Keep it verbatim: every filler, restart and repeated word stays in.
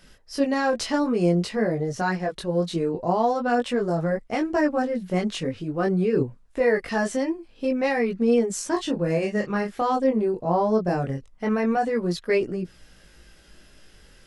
So now tell me in turn, as I have told you, all about your lover, and by what adventure he won you. Fair cousin, he married me in such a way that my father knew all about it, and my mother was greatly